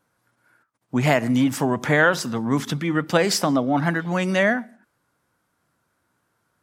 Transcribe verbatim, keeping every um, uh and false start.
We had a need for repairs of the roof to be replaced on the one hundred wing there.